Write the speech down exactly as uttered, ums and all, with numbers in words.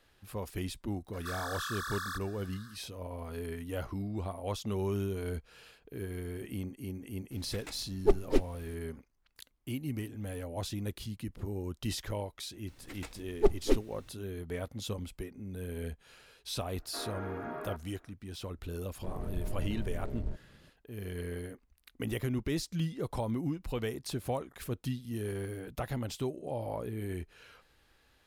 for Facebook, og jeg er også på Den Blå Avis, og øh, Yahoo har også noget, øh, en, en, en, en salgsside, og øh, indimellem er jeg også inde at kigge på Discogs, et, et, et, et stort øh, verdensomspændende øh, site, som der virkelig bliver solgt plader fra, øh, fra hele verden. Øh, men jeg kan nu bedst lide at komme ud privat til folk, fordi øh, der kan man stå og... Øh,